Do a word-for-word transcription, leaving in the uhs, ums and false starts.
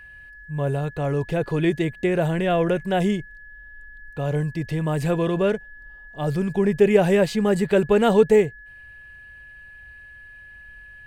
मला काळोख्या खोलीत एकटे राहणे आवडत नाही, कारण तिथे माझ्याबरोबर अजून कोणीतरी आहे अशी माझी कल्पना होते.